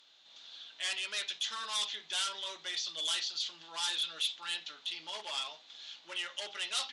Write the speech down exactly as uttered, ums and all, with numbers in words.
And you may have to turn off your download based on the license from Verizon or Sprint or T-Mobile when you're opening up